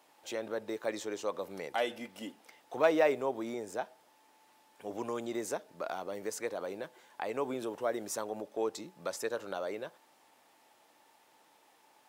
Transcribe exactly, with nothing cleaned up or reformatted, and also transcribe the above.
kyandibadde kalisoleso wa government I G G kuba ye alina obuyinza obunoonyereza aba investigator abayina alina obuyinza obutwala emisango mu kooti ba state atona abayina